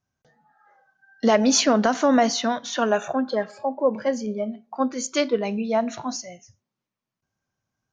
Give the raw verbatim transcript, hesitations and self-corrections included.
La mission d'information sur la frontière franco-brésilienne contestée de la Guyane française.